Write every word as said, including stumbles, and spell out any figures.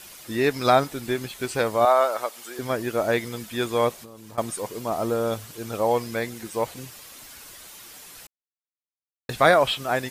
In jedem Land, in dem ich bisher war, hatten sie immer ihre eigenen Biersorten und haben es auch immer alle in rauen Mengen gesoffen. Ich war ja auch schon einige